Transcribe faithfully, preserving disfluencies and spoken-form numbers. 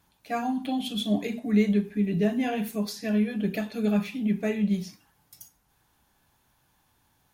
Quarante ans se sont écoulés depuis le dernier effort sérieux de cartographie du paludisme.